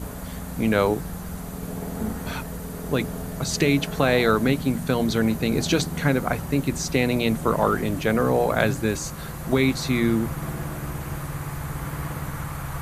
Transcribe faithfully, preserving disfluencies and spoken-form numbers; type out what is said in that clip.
you know, like a stage play or making films or anything. It's just kind of, I think it's standing in for art in general as this way to